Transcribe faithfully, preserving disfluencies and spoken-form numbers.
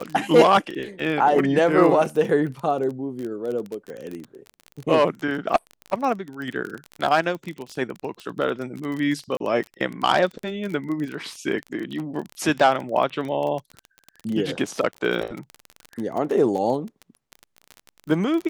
Lock it in. I never watched a Harry Potter movie or read a book or anything. Oh, dude, I, I'm not a big reader. Now, I know people say the books are better than the movies, but, like, in my opinion, the movies are sick, dude. You sit down and watch them all, yeah. You just get sucked in. Yeah, aren't they long? The movie